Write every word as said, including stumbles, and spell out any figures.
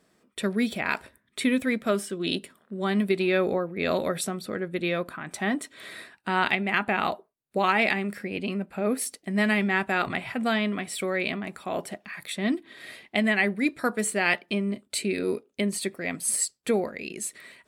To recap, two to three posts a week, one video or reel or some sort of video content. Uh, I map out why I'm creating the post, and then I map out my headline, my story, and my call to action. And then I repurpose that into Instagram stories.